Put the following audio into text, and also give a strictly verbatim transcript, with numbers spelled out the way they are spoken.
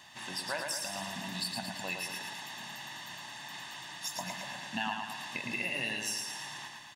If it's redstone, and just kind of place it just like that. Now, it is